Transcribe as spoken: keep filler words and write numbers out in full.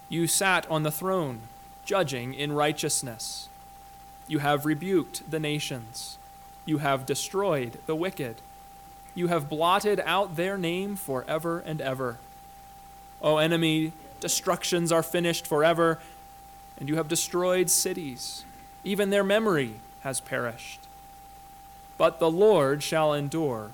You sat on the throne, judging in righteousness. You have rebuked the nations. You have destroyed the wicked. You have blotted out their name forever and ever. O enemy, destructions are finished forever, and you have destroyed cities. Even their memory has perished. But the Lord shall endure